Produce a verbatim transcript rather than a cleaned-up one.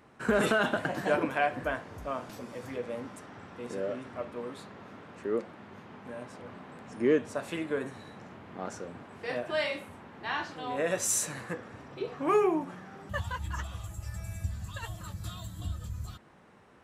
Ja, comme half band, oh, from every event, basically, yeah. Outdoors. True. Yeah, so it's good. So I feel good. Awesome. Fifth yeah. place, national. Yes. Woo!